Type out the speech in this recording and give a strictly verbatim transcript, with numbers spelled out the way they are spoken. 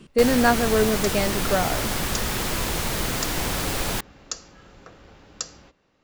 Then another rumour began to grow.